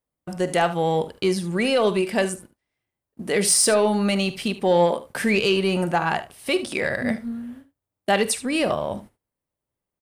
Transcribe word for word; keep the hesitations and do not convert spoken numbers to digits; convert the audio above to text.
the devil is real because there's so many people creating that figure mm-hmm. that it's real.